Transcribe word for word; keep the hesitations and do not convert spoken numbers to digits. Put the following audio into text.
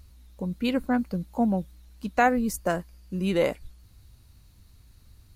con Peter Frampton como guitarrista líder.